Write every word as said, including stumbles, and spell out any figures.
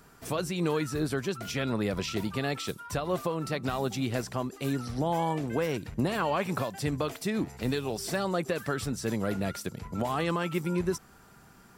fuzzy noises, or just generally have a shitty connection. Telephone technology has come a long way. Now I can call Timbuktu, and it'll sound like that person sitting right next to me. Why am I giving you this